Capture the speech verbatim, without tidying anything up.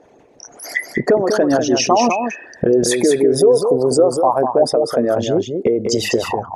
Et comme votre énergie change, ce que les autres vous offrent en réponse à votre énergie est différent.